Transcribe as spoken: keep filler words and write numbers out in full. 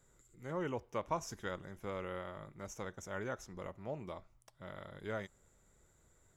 Ni har ju Lotta pass ikväll inför uh, nästa veckas älgjakt som börjar på måndag. Uh, jag